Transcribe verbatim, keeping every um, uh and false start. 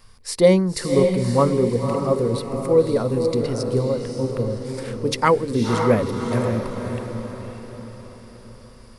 staying to look in wonder with the others before the others did his gillet open, which outwardly was red in every point.